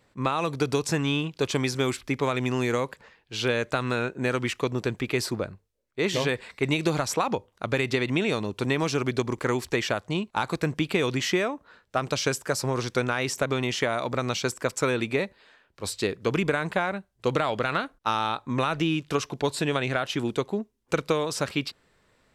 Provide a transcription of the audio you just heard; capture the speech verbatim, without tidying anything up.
málo kto docení to, čo my sme už typovali minulý rok, že tam nerobí škodnú ten Piqué Subban. Vieš, no. že keď niekto hrá slabo a berie deväť miliónov, to nemôže robiť dobrú krv v tej šatni. A ako ten Piqué odišiel, tam tá šestka, som hovoril, že to je najstabilnejšia obranná šestka v celej lige. Proste dobrý brankár, dobrá obrana a mladí, trošku podceňovaní hráči v útoku. Trto sa chyť